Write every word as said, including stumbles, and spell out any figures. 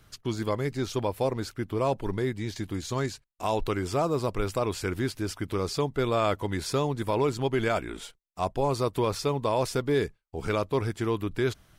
exclusivamente sob a forma escritural por meio de instituições autorizadas a prestar o serviço de escrituração pela Comissão de Valores Mobiliários. Após a atuação da O C B, o relator retirou do texto